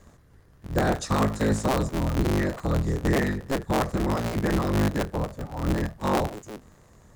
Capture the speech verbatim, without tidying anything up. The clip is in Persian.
در چارت سازمانی کاگب دپارتمانی به نام دپارتمان آ وجود